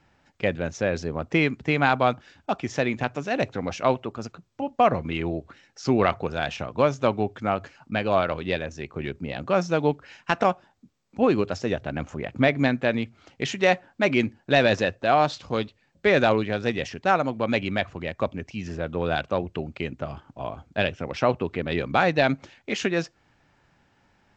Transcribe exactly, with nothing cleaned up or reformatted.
kedvenc szerzőm a témában, aki szerint hát az elektromos autók azok baromi jó szórakozása a gazdagoknak, meg arra, hogy jelezzék, hogy ők milyen gazdagok. Hát a bolygót azt egyáltalán nem fogják megmenteni, és ugye megint levezette azt, hogy például ugye az Egyesült Államokban megint meg fogják kapni tízezer dollárt autónként a, a elektromos autóként, mert jön Biden, és hogy ez